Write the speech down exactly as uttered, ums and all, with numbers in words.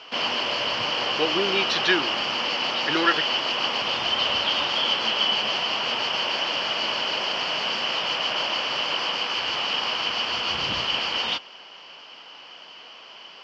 what we need to do in order to